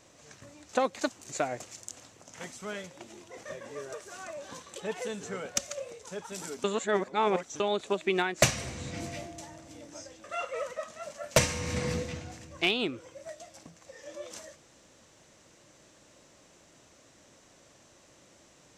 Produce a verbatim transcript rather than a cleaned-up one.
Talk the, sorry. Big swing. Hips into it. Hips into it. It's only supposed to be nine seconds. Aim.